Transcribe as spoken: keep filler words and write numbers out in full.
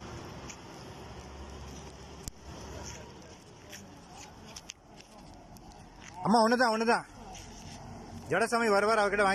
அம்மா ஒண்ணுதான் ஒண்ணுதான் ஜடசாமி வருவார், அவர்கிட்ட